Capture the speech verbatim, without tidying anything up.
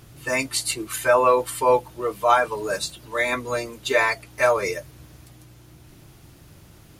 thanks to fellow folk revivalist Rambling Jack Elliott.